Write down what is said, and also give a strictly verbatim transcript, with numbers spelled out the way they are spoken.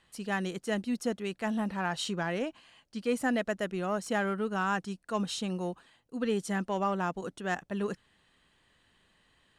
ဒီကနေအကြံပြုချက်တွေကန့်လန့်ထားတာရှိပါတယ်ဒီကိစ္စနဲ့ပတ်သက်ပြီးတော့ဆရာတော်တို့ကဒီကော်မရှင်ကိုဥပဒေချမ်းပေါ်ပေါက်လာဖို့အတွက်ဘယ်လို